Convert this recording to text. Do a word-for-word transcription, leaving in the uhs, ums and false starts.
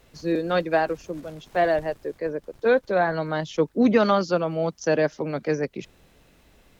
nagyvárosokban is felelhetők ezek a töltőállomások, ugyanazzal a módszerrel fognak ezek is